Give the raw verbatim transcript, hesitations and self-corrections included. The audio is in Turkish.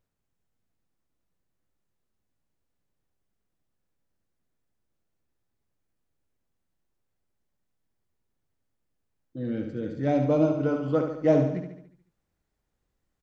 Evet, evet. Yani bana biraz uzak. Yani